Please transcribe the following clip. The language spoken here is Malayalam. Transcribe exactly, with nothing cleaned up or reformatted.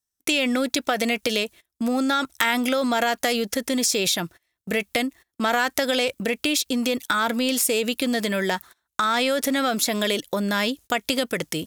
ആയിരത്തി എണ്ണൂറ്റി പതിനെട്ടിലെ മൂന്നാം Anglo Maratha യുദ്ധത്തിനുശേഷം Britain മറാത്തകളെ British Indian ആർമിയിൽ സേവിക്കുന്നതിനുള്ള ആയോധനവംശങ്ങളിൽ ഒന്നായി പട്ടികപ്പെടുത്തി.